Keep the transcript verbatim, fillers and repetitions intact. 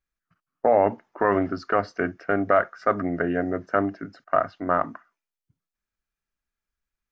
Bob, growing disgusted, turned back suddenly and attempted to pass Mab.